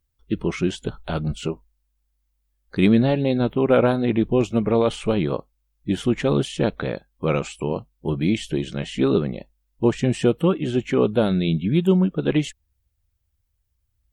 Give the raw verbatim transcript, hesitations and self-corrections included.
и пушистых агнцев. Криминальная натура рано или поздно брала свое, и случалось всякое – воровство, убийство, изнасилование, в общем, все то, из-за чего данные индивидуумы подались